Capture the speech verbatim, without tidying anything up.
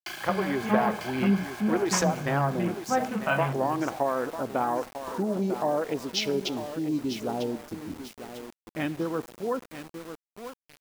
A couple of years back, we really sat down and thought long and hard about who we are as a church and who we desired to be. And there were four